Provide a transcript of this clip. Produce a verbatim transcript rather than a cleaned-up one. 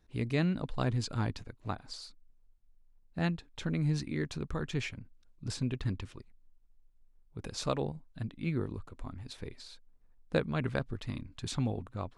He again applied his eye to the glass, and, turning his ear to the partition, listened attentively, with a subtle and eager look upon his face that might have appertained to some old goblin.